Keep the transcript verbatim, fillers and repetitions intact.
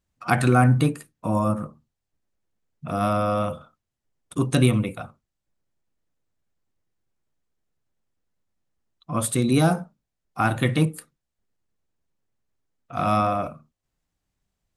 Atlantic और अ, उत्तरी America. Australia, Arctic,